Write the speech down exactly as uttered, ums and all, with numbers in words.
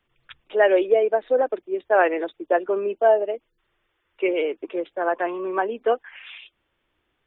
claro, ella iba sola porque yo estaba en el hospital con mi padre, que, que estaba también muy malito,